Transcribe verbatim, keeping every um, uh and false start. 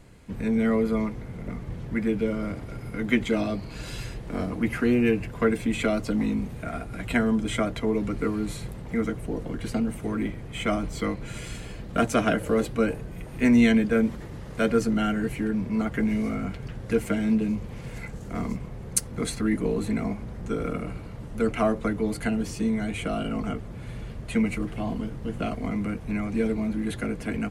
in their ozone. Uh, we did uh, a good job. Uh, we created quite a few shots. I mean, uh, I can't remember the shot total, but there was, I think it was like four, or just under forty shots. So that's a high for us. But in the end, it doesn't. That doesn't matter if you're not going to uh, defend. And um, those three goals, you know, the their power play goal is kind of a seeing eye shot. I don't have too much of a problem with, with that one, but you know, the other ones we just got to tighten up.